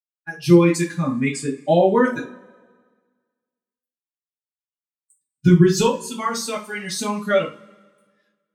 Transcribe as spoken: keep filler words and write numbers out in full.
that joy to come makes it all worth it. The results of our suffering are so incredible.